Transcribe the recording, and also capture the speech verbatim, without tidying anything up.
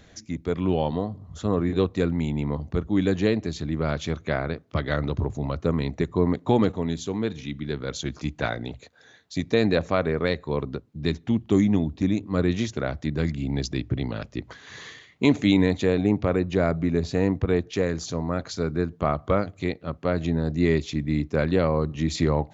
rischi per l'uomo sono ridotti al minimo, per cui la gente se li va a cercare, pagando profumatamente, come, come con il sommergibile verso il Titanic. Si tende a fare record del tutto inutili, ma registrati dal Guinness dei primati. Infine c'è l'impareggiabile, sempre eccelso Max Del Papa, che a pagina dieci di Italia Oggi si occupa